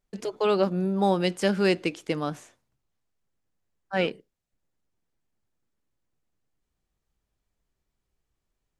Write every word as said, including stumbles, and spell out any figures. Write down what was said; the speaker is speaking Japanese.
いうところがもうめっちゃ増えてきてます。はい。